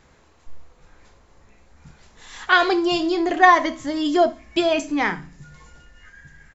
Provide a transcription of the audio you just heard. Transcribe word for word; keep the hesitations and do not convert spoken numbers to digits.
а мне не нравится ее песня